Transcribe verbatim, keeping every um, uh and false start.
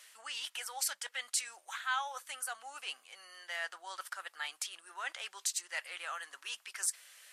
week is also dip into how things are moving in the, the world of COVID nineteen. We weren't able to do that earlier on in the week because